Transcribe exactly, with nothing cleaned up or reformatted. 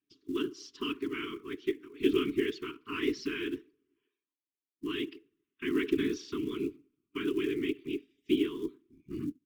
let's talk about, like, here, here's what I'm curious about. I said, like, I recognize someone by the way they make me feel. Mm-hmm.